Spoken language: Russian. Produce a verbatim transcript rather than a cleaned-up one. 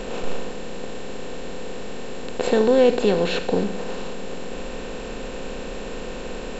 целуя девушку.